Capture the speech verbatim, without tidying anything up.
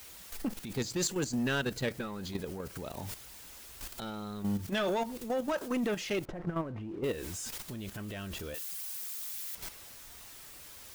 because this was not a technology that worked well. Um, no, well, well, what window shade technology is, when you come down to it?